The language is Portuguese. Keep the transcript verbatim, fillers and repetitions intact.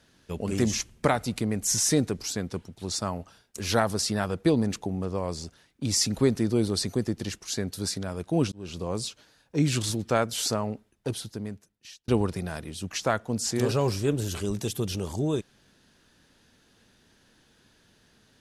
é onde país... temos praticamente sessenta por cento da população já vacinada pelo menos com uma dose e cinquenta e dois ou cinquenta e três por cento vacinada com as duas doses, aí os resultados são absolutamente extraordinários. O que está a acontecer... Nós já os vemos, os israelitas todos na rua...